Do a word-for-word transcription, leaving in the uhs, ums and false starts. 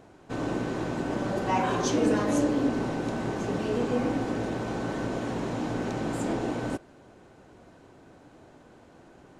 Back to choose on something. Is it baby there?